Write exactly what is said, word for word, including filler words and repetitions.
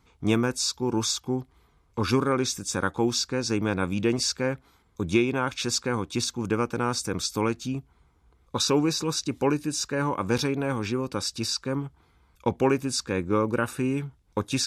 Německu, Rusku, o žurnalistice rakouské, zejména vídeňské, o dějinách českého tisku v devatenáctém století, o souvislosti politického a veřejného života s tiskem, o politické geografii, o tiskové